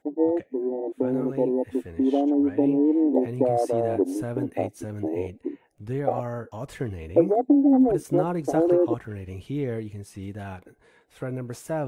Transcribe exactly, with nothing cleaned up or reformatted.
Okay, finally it finished writing, and you can see that seven, eight, seven, eight, they are alternating, but it's not exactly alternating. Here you can see that thread number seven